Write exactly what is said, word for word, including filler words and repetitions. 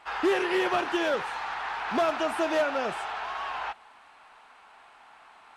Ir įvartis! Mantas Savėnas!